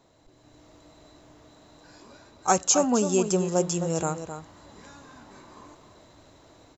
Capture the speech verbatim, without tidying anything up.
о чем мы едем владимира